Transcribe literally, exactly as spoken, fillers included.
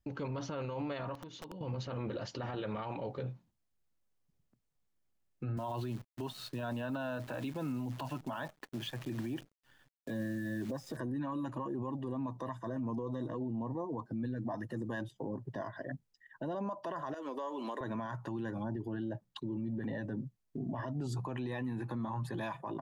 ممكن مثلا ان هم يعرفوا يصطادوها مثلا بالاسلحه اللي معاهم او كده. م، عظيم. بص يعني انا تقريبا متفق معاك بشكل كبير. أه بس خليني اقول لك رايي برضو لما اتطرح عليا الموضوع ده لاول مره، واكمل لك بعد كده بقى الحوار بتاعها يعني. انا لما اتطرح عليا الموضوع اول مره، يا جماعه الطويله، يا جماعه دي غوريلا، دول مية بني ادم، ومحدش ذكر لي يعني اذا كان معاهم سلاح ولا